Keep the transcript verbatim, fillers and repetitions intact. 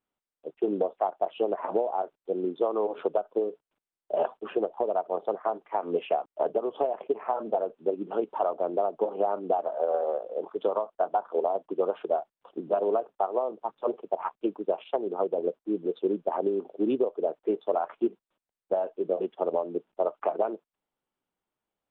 چون با سرفشان هوا از میزان و شدت خشونت ها در افغانستان هم کم میشه. در روزهای اخیر هم در درگیری‌های پراکنده و گاهی هم در انفجارات در برخی ولایت گزارش شده. در ولایت بغلان پس سالی که در هفته گذشته نیروهای دولتی بسیاری به همین غوری را که در سه سال اخیر در اداره طالبان برطرف کردن